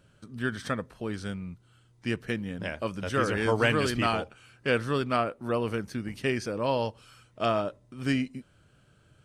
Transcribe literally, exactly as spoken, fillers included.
You're just trying to poison the opinion yeah, of the jury. These are horrendous it's really people. Not, yeah, it's really not relevant to the case at all. Uh, the